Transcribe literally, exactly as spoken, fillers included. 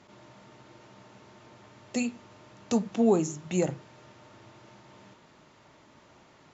ты тупой сбер